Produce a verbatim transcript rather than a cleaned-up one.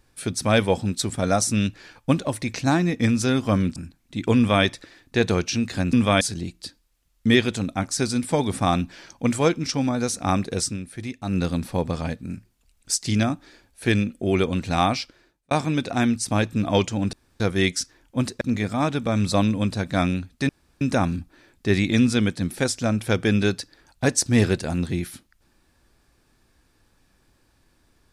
für zwei Wochen zu verlassen und auf die kleine Insel Römden, die unweit der deutschen Grenze liegt. Merit und Axel sind vorgefahren und wollten schon mal das Abendessen für die anderen vorbereiten. Stina, Finn, Ole und Lars waren mit einem zweiten Auto unterwegs und hätten gerade beim Sonnenuntergang den Damm, der die Insel mit dem Festland verbindet, als Merit anrief.